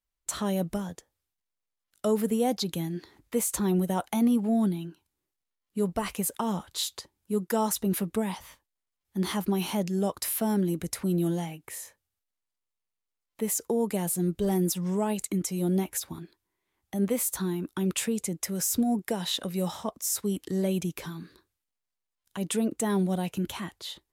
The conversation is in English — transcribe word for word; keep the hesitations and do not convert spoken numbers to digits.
tie a bud. Over the edge again, this time without any warning. Your back is arched, you're gasping for breath, and have my head locked firmly between your legs. This orgasm blends right into your next one, and this time I'm treated to a small gush of your hot, sweet lady cum. I drink down what I can catch,